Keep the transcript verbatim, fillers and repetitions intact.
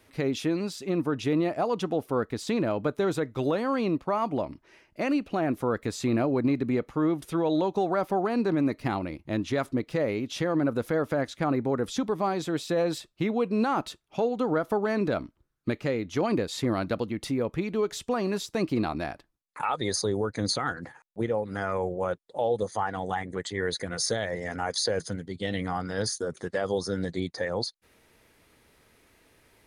Locations in Virginia eligible for a casino, but there's a glaring problem. Any plan for a casino would need to be approved through a local referendum in the county. And Jeff McKay, chairman of the Fairfax County Board of Supervisors, says he would not hold a referendum. McKay joined us here on W T O P to explain his thinking on that. Obviously, we're concerned. We don't know what all the final language here is going to say. And I've said from the beginning on this that the devil's in the details.